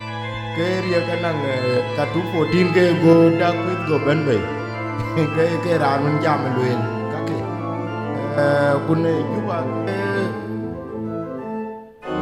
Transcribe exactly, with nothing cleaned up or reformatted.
Ke ria kanang katu fourteen ke go dakwit go ben bay. Ke ke ranun jam luel. Kake. Kunne juba ke